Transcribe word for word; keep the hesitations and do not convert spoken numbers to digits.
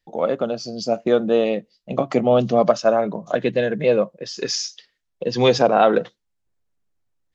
poco, ¿eh? Con esa sensación de en cualquier momento va a pasar algo, hay que tener miedo, es, es, es muy desagradable.